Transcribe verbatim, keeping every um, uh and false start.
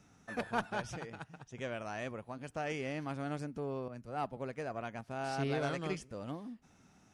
Juanje, sí, sí que es verdad, ¿eh? Porque Juanje está ahí, ¿eh? Más o menos en tu, en tu edad. Poco le queda para alcanzar sí, la edad bueno, de Cristo, ¿no?